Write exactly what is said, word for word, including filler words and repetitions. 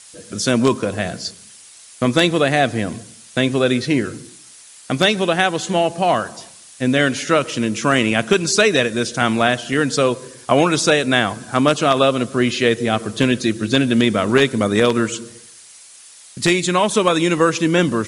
that Sam Wilcutt has. So I'm thankful to have him. Thankful that he's here. I'm thankful to have a small part in their instruction and training. I couldn't say that at this time last year, and so I wanted to say it now. How much I love and appreciate the opportunity presented to me by Rick and by the elders to teach, and also by the university members